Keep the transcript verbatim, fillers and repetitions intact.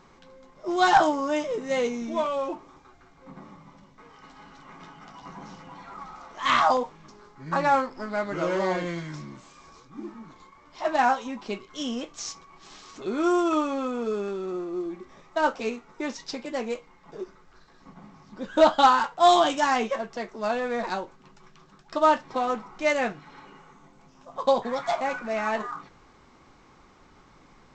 Whoa, Whitney! Whoa! Ow! I gotta remember to launch. How about you can eat food? Okay, here's a chicken nugget. Oh my god, I took one of your help. Come on, Clone, get him! Oh, what the heck, man?